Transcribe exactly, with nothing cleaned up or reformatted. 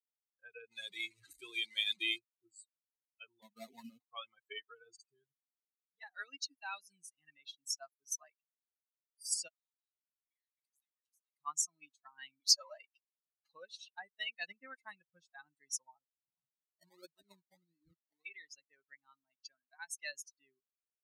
Ed, Ed and Eddie, Billy and Mandy. Was, I love that one. That was probably my favorite as a kid. Yeah, early two thousands animation stuff was like so weird because they were just like constantly trying to like push. I think I think they were trying to push boundaries a lot. And they would bring in prominent new creators, like they would bring on like Jonah Vasquez to do